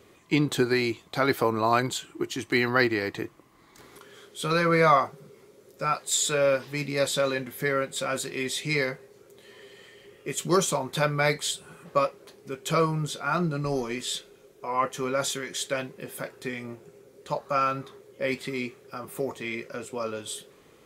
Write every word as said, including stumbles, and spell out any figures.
into the telephone lines, which is being radiated. So there we are. That's uh, V D S L interference as it is here. It's worse on ten megs, but the tones and the noise are to a lesser extent affecting top band, eighty and forty, as well as